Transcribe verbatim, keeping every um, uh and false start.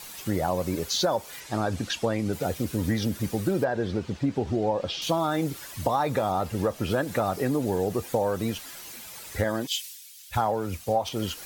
reality itself. And I've explained that I think the reason people do that is that the people who are assigned by God to represent God in the world, authorities, parents, powers, bosses,